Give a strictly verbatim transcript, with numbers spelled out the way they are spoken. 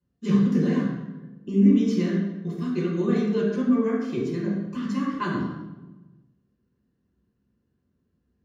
了不得呀！你那枚钱我发给了国外一个专门玩铁钱的大家看了。